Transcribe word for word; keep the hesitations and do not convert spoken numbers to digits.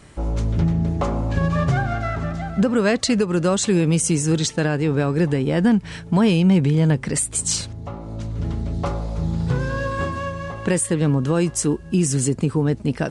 Dobro večer i dobrodošli u emisiju Izvorišta Radio Beograda jedan. Moje ime je Biljana Krstić. Predstavljamo dvojicu izuzetnih umetnika